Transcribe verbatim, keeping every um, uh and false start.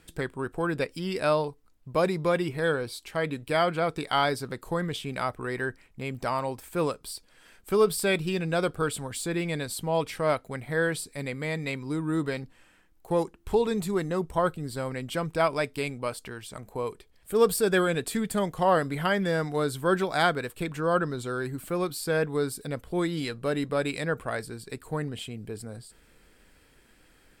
Paper reported that E L Buddy Buddy Harris tried to gouge out the eyes of a coin machine operator named Donald Phillips. Phillips said he and another person were sitting in a small truck when Harris and a man named Lou Rubin, quote, pulled into a no parking zone and jumped out like gangbusters, unquote. Phillips said they were in a two-tone car, and behind them was Virgil Abbott of Cape Girardeau, Missouri, who Phillips said was an employee of Buddy Buddy Enterprises, a coin machine business.